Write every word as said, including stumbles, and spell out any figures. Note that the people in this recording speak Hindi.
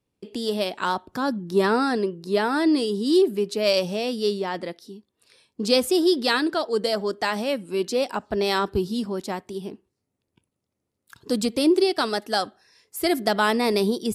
देती है आपका ज्ञान। ज्ञान ही विजय है, ये याद रखिए। जैसे ही ज्ञान का उदय होता है, विजय अपने आप ही हो जाती है। तो जितेंद्रिय का मतलब सिर्फ दबाना नहीं,